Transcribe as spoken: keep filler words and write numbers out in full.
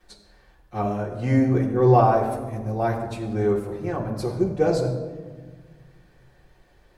uh, you and your life and the life that you live for Him. And so who doesn't